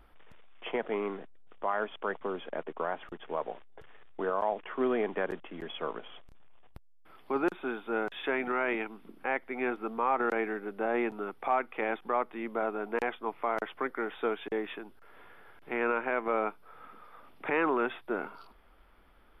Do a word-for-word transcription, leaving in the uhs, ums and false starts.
championing fire sprinklers at the grassroots level. We are all truly indebted to your service. Well, this is uh, Shane Ray. I'm acting as the moderator today in the podcast brought to you by the National Fire Sprinkler Association. And I have a panelist, uh,